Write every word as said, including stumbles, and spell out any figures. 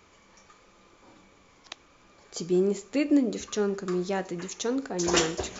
тебе не стыдно девчонками я то девчонка а не мальчик